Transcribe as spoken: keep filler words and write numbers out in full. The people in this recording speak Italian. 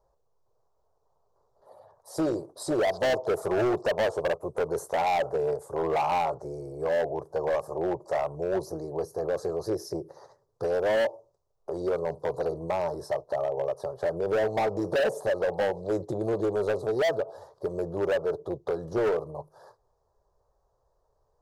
Sì, sì, a volte frutta, poi soprattutto d'estate, frullati, yogurt con la frutta, muesli, queste cose così, sì, però io non potrei mai saltare la colazione, cioè mi viene un mal di testa dopo venti minuti che mi sono svegliato che mi dura per tutto il giorno.